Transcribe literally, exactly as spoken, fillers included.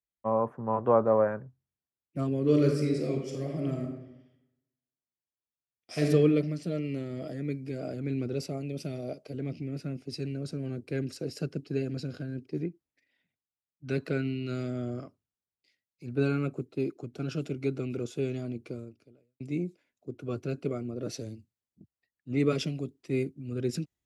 آه، في الموضوع دوّة يعني. لأ موضوع لذيذ أوي بصراحة. أنا عايز أقول لك مثلًا أيام الج أيام المدرسة عندي مثلًا أكلمك من مثلًا في سِن مثلًا وأنا كام في س سَتّة ابتدائي مثلًا خلّينا نبتدي. ده كان البداية اللي أنا كنت كنت أنا شاطر جدًا دراسيًا يعني ك كالأيام دي، كنت باترتب على المدرسة يعني. ليه بقى؟ عشان كنت المدرسين